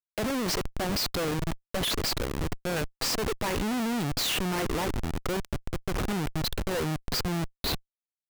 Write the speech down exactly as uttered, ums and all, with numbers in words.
Eddie was a fast story, especially story with her, so that by any means she might lighten the burden of her claim to story.